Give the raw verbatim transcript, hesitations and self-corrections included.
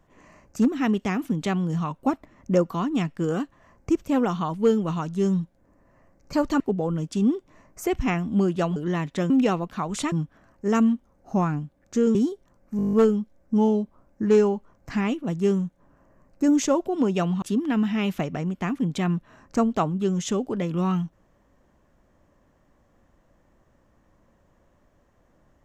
Chiếm hai mươi tám phần trăm người họ Quách đều có nhà cửa, tiếp theo là họ Vương và họ Dương. Theo thăm của Bộ Nội chính, xếp hạng mười dòng tự là Trần dò vào khảo sát Lâm, Hoàng, Trương, Lý, Vương, Ngô, Liêu, Thái và Dương. Dân số của mười dòng họ chiếm năm mươi hai phẩy bảy mươi tám phần trăm trong tổng dân số của Đài Loan.